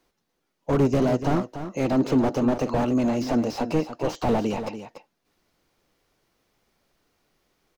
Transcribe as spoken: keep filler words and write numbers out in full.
Hori dela eta, erantzun bat emateko ahalmena izan dezake ostalariak.